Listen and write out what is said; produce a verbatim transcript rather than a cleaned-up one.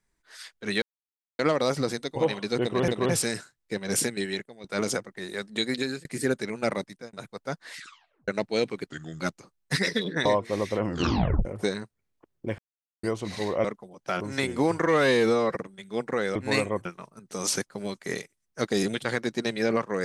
Pero yo, yo la verdad lo siento como Oh, animalitos qué que, me- cruel, qué que cruel. merecen, que merecen vivir como tal, o sea, porque yo, yo, yo, yo sí quisiera tener una ratita de mascota, pero no puedo porque tengo un gato. Oh, solo tres mil. Sí, Le Dios el pobre. Ah, roedor como tal. Ningún entonces, roedor, ningún roedor, el pobre ni, rato. no. Entonces, como que, ok, mucha gente tiene miedo a los roedores.